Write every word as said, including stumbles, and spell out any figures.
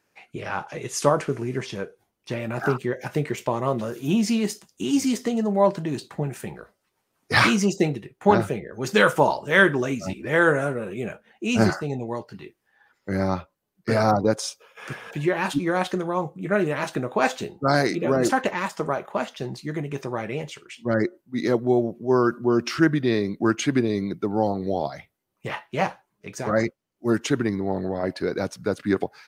Yeah, it starts with leadership, Jay, and I yeah. think you're I think you're spot on. The easiest easiest thing in the world to do is point a finger. Yeah. Easiest thing to do. Point yeah. a finger. It was their fault. They're lazy. They're you know, easiest yeah. thing in the world to do. Yeah. But, yeah, that's but, but you're asking you're asking the wrong, you're not even asking a question. Right. You know, right. When you start to ask the right questions, you're going to get the right answers. Right. We yeah, well we're we're attributing we're attributing the wrong why. Yeah, yeah, exactly. Right. We're attributing the wrong why to it. That's that's beautiful.